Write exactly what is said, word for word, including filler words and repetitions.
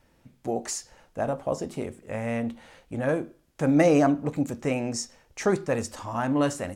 books that are positive. And, you know, for me, I'm looking for things, truth that is timeless and